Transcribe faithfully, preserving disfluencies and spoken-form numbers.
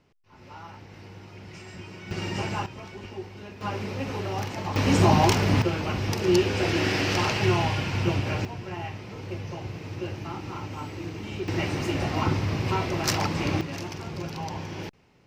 ประกาศกรมอุตุเตือนพายุฤดูร้อนฉบับที่สองโดยวันพรุ่งนี้จะมีฟ้าคะนองลมกระโชกแรงลูกเห็บตกเกิดฟ้าผ่าบางพื้นที่ในสิบสี่จังหวัดภาคตะวันออกเฉียงเหนือและภาคตะวันออก